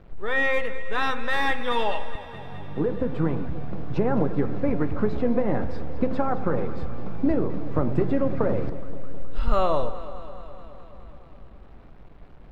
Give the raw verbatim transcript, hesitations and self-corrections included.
Read the manual! Live the dream. Jam with your favorite Christian bands. Guitar Praise. New from Digital Praise. Oh.